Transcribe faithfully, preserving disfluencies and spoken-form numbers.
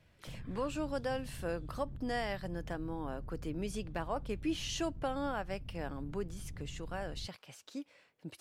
Bonjour Rodolphe, Graupner notamment côté musique baroque et puis Chopin avec un beau disque Shura Cherkassky, une petite